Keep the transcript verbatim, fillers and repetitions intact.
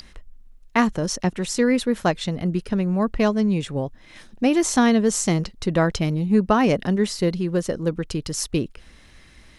Athos, after serious reflection and becoming more pale than usual, made a sign of assent to D'Artagnan, who by it understood he was at liberty to speak.